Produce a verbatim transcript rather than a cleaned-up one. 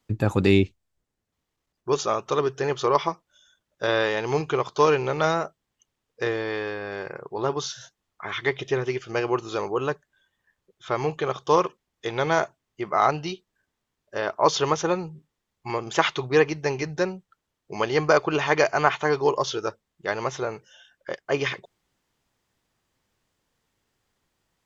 انت تاخد ايه؟ بص، انا الطلب التاني بصراحة آه يعني ممكن اختار ان انا آه والله بص، حاجات كتير هتيجي في دماغي برضه زي ما بقول لك. فممكن اختار ان انا يبقى عندي آه قصر مثلا، م- مساحته كبيرة جدا جدا، ومليان بقى كل حاجة انا هحتاجها جوه القصر ده. يعني مثلا آه، اي حاجة